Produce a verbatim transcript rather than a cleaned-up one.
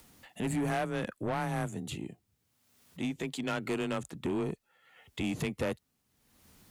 And if you haven't, why haven't you? Do you think you're not good enough to do it? Do you think that